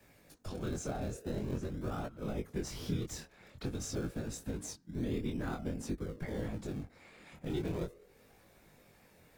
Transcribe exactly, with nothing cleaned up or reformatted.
politicized things and brought like this heat to the surface that's maybe not been super apparent. And, and even with